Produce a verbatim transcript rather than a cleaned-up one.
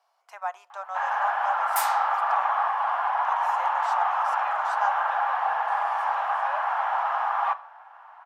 Este barítono de ronda vecino nuestro, Marcelo Solís Rosado.